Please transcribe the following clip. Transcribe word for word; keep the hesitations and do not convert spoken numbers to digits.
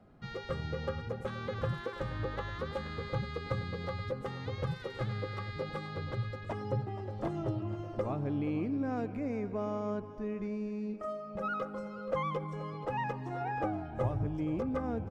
वाहली लागे वातड़ी, वाहली लागे